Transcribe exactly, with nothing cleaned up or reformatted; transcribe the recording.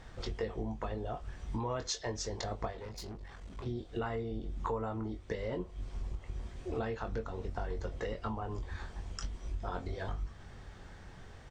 kita umpan la merge and center pai le chin pi lai column ni pen lai khabe kang kita ri to te aman adia